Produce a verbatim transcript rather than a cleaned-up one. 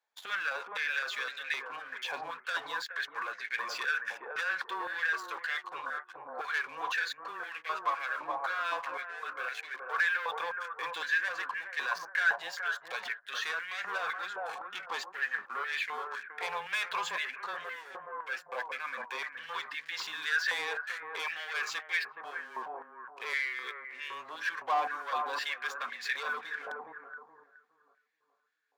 Esto en la, en la ciudad donde hay como muchas montañas, pues por las diferencias de alturas, toca como coger muchas curvas, bajar a un lugar, luego volver a subir por el otro, entonces hace como que las calles, los trayectos sean más largos y pues por ejemplo eso en un metro sería incómodo, pues prácticamente muy difícil de hacer, eh, moverse pues por eh, un bus urbano o algo así, pues también sería lo mismo.